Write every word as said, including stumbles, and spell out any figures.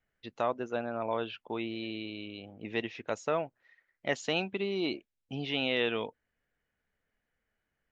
digital, design analógico e, e verificação, é sempre engenheiro